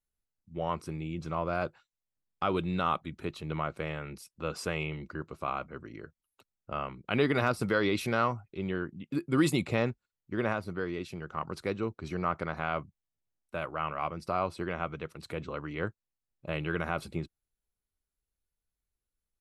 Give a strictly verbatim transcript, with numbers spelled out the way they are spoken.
wants and needs and all that, I would not be pitching to my fans the same group of five every year. Um, I know you're going to have some variation now in your, the reason you can, you're going to have some variation in your conference schedule because you're not going to have that round robin style. So you're going to have a different schedule every year, and you're going to have some teams